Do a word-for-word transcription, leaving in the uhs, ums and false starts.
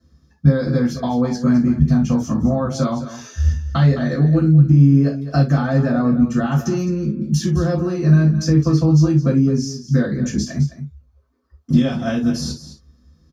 There, there's always going to be potential for more. So I, I wouldn't be a guy that I would be drafting super heavily in a safe plus holds league, but he is very interesting. Yeah, I, that's